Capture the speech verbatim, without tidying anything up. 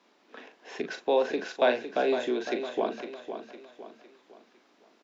six four six five five zero six one.